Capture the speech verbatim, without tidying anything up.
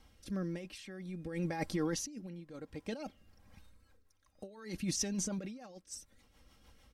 customer, make sure you bring back your receipt when you go to pick it up. Or if you send somebody else,